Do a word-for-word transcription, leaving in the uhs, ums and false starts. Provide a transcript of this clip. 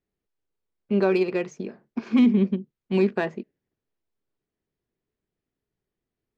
Gabriel García. Muy fácil.